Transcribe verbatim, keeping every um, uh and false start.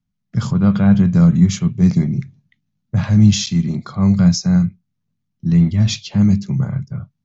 به خدا قدر داریوشو بدونی. به همین شیرین کام قسم، لنگش کمه تو مردا.